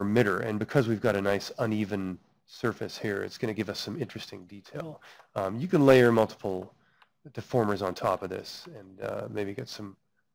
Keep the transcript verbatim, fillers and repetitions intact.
emitter, and because we've got a nice uneven surface here, it's going to give us some interesting detail. Um, you can layer multiple deformers on top of this and uh, maybe get some